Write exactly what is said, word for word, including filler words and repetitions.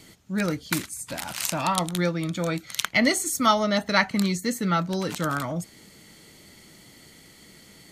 Really cute stuff. So I'll really enjoy. And this is small enough that I can use this in my bullet journal.